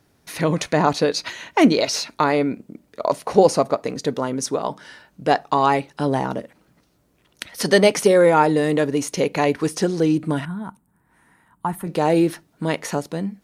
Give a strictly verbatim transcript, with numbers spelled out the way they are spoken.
felt about it. And yes, I'm, of course I've got things to blame as well, but I allowed it. So the next area I learned over this decade was to lead my heart. I forgave my ex-husband.